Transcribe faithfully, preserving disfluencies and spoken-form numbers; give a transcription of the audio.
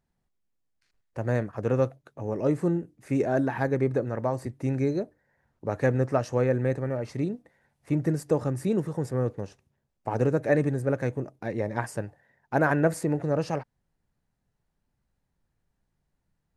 تمام حضرتك، هو الايفون في اقل حاجه بيبدا من اربعة وستين جيجا، وبعد كده بنطلع شويه ل مية وتمنية وعشرين، في ميتين وستة وخمسين وفي خمسمية واتناشر. فحضرتك انهي بالنسبه لك هيكون أ- يعني احسن؟ انا عن نفسي ممكن ارشح